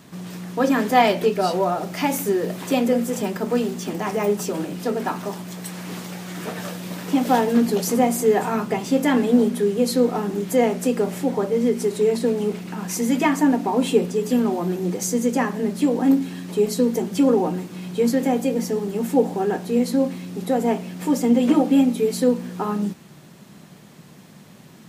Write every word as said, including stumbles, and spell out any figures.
我想在这个我开始见证之前，可不可以请大家一起我们做个祷告。天父啊，那么主实在是啊，感谢赞美你，主耶稣啊，你在这个复活的日子，主耶稣你啊十字架上的宝血洁净了我们，你的十字架上的救恩，主耶稣拯救了我们，主耶稣在这个时候你又复活了，主耶稣你坐在父神的右边，主耶稣啊你。